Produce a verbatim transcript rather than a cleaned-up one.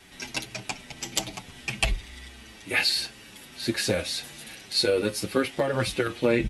Yes, success. So that's the first part of our stir plate.